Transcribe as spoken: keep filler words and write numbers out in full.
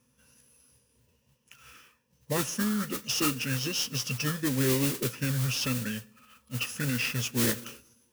My food, said Jesus, is to do the will of him who sent me and to finish his work.